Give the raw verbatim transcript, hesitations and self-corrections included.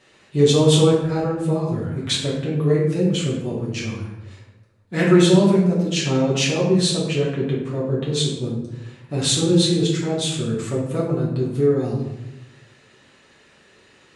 He is also a pattern father, expecting great things from Popenjoy, and resolving that the child shall be subjected to proper discipline as soon as he is transferred from feminine to virile.